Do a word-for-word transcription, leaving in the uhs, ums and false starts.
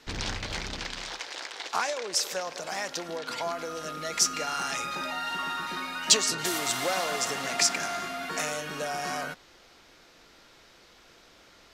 I always felt that I had to work harder than the next guy just to do as well as the next guy. And uh,